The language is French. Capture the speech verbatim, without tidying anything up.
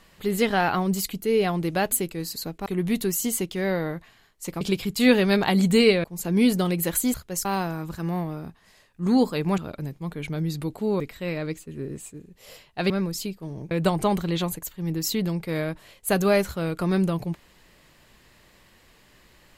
plaisir à, à en discuter et à en débattre, c'est que ce soit pas que le but aussi, c'est que euh, c'est comme l'écriture et même à l'idée euh, qu'on s'amuse dans l'exercice, parce que c'est pas euh, vraiment euh, lourd. Et moi, honnêtement, que je m'amuse beaucoup à créer avec, ces, ces, avec même aussi qu'on, euh, d'entendre les gens s'exprimer dessus. Donc, euh, ça doit être euh, quand même dans